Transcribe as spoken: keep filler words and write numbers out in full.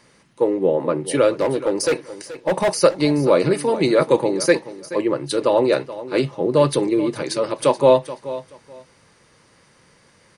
共和民主兩黨嘅共識，我確實認為喺呢方面有一個共識。我與民主黨人喺好多重要議題上合作過。